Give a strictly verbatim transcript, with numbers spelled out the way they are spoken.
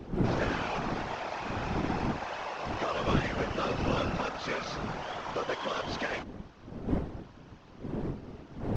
Got away with no blood punches, but the club's getting